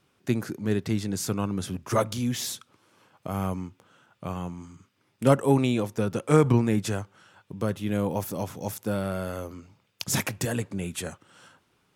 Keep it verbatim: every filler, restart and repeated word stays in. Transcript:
think meditation is synonymous with drug use, um, um, not only of the, the herbal nature, but, you know, of of, of the um, psychedelic nature.